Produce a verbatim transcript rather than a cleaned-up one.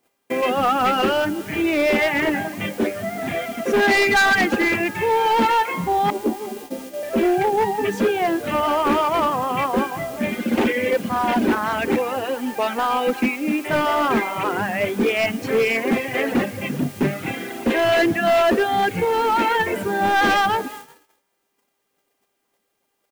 春天虽然是春风无限好，只怕那春光老去在眼前，趁着这春色